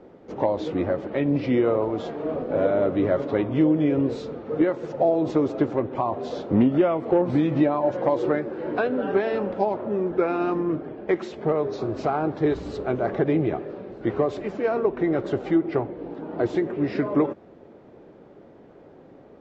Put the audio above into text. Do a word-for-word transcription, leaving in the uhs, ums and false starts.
Of course, we have N G Os, uh, we have trade unions, we have all those different parts. Media, of course. Media, of course, very, and very important um, experts and scientists and academia. Because if we are looking at the future, I think we should look